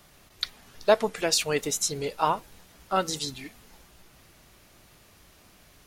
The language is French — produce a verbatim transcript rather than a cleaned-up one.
La population est estimée à individus.